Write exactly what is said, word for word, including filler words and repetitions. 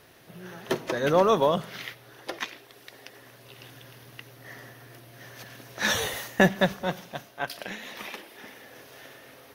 Sen on levar.